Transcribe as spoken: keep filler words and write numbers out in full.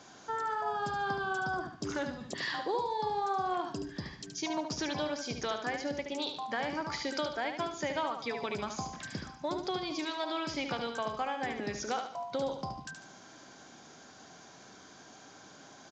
おー、沈黙するドロシーとは対照的に大拍手と大歓声が沸き起こります。本当に自分がドロシーかどうかわからないのですが、どう